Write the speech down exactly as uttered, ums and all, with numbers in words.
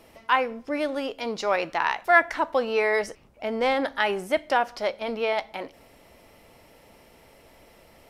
I really enjoyed that for a couple years, and then I zipped off to India and